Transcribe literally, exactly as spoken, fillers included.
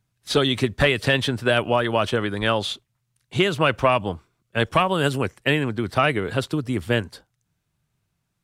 So you could pay attention to that while you watch everything else. Here's my problem. My problem hasn't with anything to do with Tiger. It has to do with the event.